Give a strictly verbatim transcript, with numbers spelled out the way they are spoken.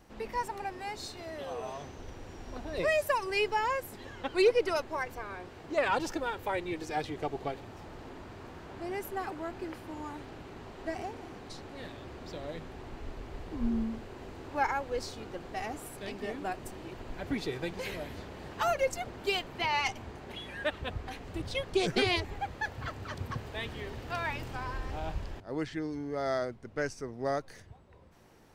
Because I'm gonna miss you. Aww. Well, thanks. Please don't leave us. Well, you can do it part-time. Yeah, I'll just come out and find you and just ask you a couple questions. But it's not working for the Edge. Yeah, I'm sorry. Mm. Well, I wish you the best Thank and good you. luck to you. I appreciate it. Thank you so much. Oh, did you get that? Did you get that? Thank you. All right, bye. Uh, I wish you uh, the best of luck.